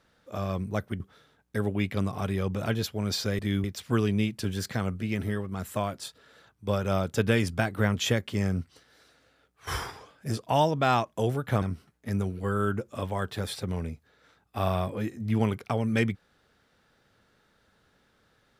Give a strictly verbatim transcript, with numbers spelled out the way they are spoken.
um, like we do every week on the audio, but I just want to say, dude, it's really neat to just kind of be in here with my thoughts. But uh, today's background check-in is all about overcoming in the word of our testimony. Uh, you want to, I want maybe